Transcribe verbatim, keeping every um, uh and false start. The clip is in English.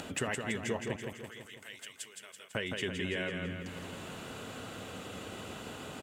dragging and dropping page onto another page in the um,